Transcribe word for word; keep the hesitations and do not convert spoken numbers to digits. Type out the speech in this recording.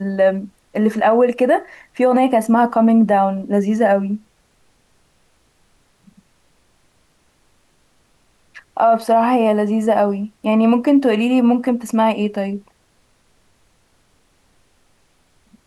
اللي في الاول كده، في اغنيه كان اسمها coming down لذيذه قوي. اه بصراحه هي لذيذه قوي، يعني ممكن تقوليلي ممكن تسمعي ايه طيب؟